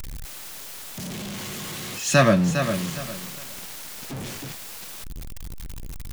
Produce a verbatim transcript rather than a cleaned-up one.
Seven. Seven. Seven.